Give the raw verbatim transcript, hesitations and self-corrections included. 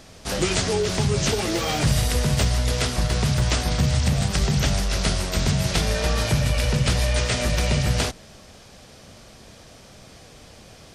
Let's go for a joyride.